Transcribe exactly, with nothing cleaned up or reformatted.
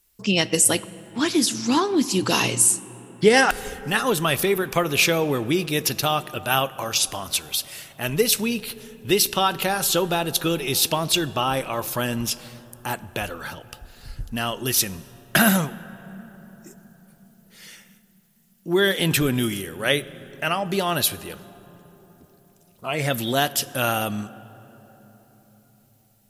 looking at this like, what is wrong with you guys? Yeah, now is my favorite part of the show where we get to talk about our sponsors. And this week, this podcast, So Bad It's Good, is sponsored by our friends at BetterHelp. Now, listen, we're into a new year, right? And I'll be honest with you. I have let um,